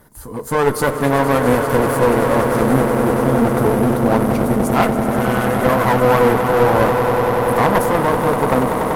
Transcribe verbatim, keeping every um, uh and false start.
Förutsättningarna och möjligheter för att hot och utmaningar som finns där. Jag har varit på ett annat företag på den